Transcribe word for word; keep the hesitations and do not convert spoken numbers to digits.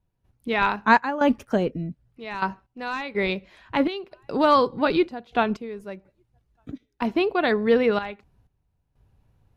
Yeah. I, I liked Clayton. Yeah. No, I agree. I think, well, what you touched on too is like, I think what I really liked